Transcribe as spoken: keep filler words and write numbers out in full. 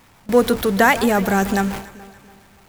боту туда и обратно.